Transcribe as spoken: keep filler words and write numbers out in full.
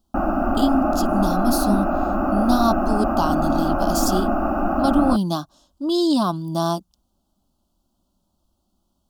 ꯏꯪ ꯆꯤꯛꯅ ꯑꯃꯁꯨꯡ ꯅꯥꯄꯨ ꯇꯥꯅ ꯂꯩꯕ ꯑꯁꯤ ꯃꯔꯨꯑꯣꯏꯅ ꯃꯤ ꯌꯥꯝꯅ